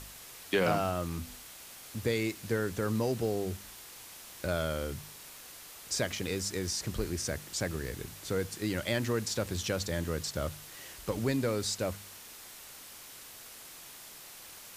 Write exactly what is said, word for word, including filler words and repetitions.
Yeah. Um, they their their mobile uh, section is is completely seg segregated. So it's, you know, Android stuff is just Android stuff, but Windows stuff